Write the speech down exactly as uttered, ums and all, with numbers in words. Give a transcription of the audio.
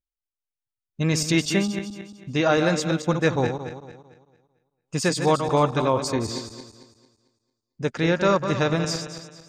In his teaching, the islands will put their hope. This is what God the Lord says. The Creator of the heavens